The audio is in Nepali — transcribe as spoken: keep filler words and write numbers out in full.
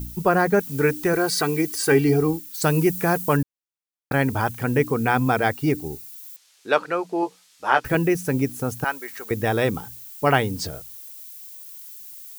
परम्परागत नृत्य र सङ्गीत शैलीहरू सङ्गीतकार पण्डित नारायण भातखण्डेको नाममा राखिएको लखनऊको भातखण्डे सङ्गीत संस्थान विश्वविद्यालयमा पढाइन्छ।